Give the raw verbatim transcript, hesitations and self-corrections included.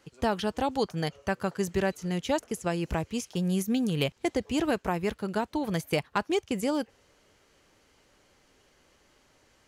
также отработаны, так как избирательные участки своей прописки не изменили. Это первая проверка готовности. Отметки делают